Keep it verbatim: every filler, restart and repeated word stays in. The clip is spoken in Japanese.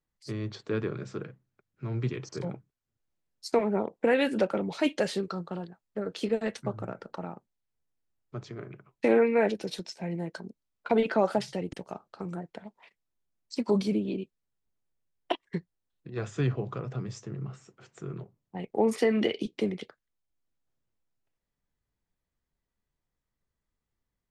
えー、ちょっとやだよね、それ。のんびりやりたいそう。の。しかもさ、プライベートだからもう入った瞬間からじゃん。なんか着替えとかかうん。らだから、間違いない。って考えるとちょっと足りないかも。髪乾かしたりとか考えたら。結構ギリギリ。安い方から試してみます、普通の。はい。温泉で行ってみてください。